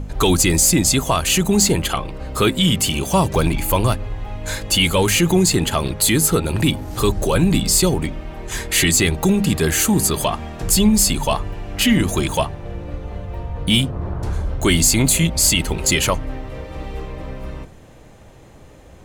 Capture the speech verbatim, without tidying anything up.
构建信息化施工现场和一体化管理方案，提高施工现场决策能力和管理效率，实现工地的数字化、精细化、智慧化。一、轨行区系统介绍。